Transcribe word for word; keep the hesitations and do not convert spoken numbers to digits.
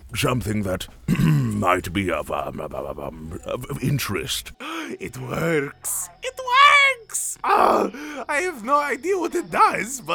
something that might be of, um, um, of interest. It works! It works! Oh, I have no idea what it does, but